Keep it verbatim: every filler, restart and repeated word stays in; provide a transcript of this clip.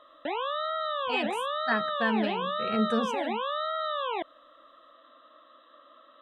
Exactamente. Entonces